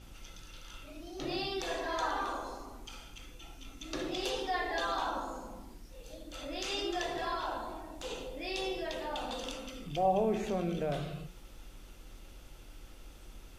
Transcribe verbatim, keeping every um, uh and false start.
बहुत सुंदर।